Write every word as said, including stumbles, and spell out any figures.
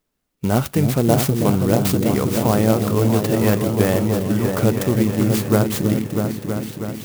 Nach dem Verlassen von Rhapsody of Fire gründete er die Band Luca Turilli's Rhapsody.